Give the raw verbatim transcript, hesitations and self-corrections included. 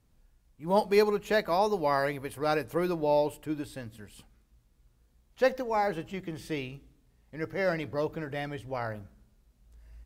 You won't be able to check all the wiring if it's routed through the walls to the sensors. Check the wires that you can see and repair any broken or damaged wiring.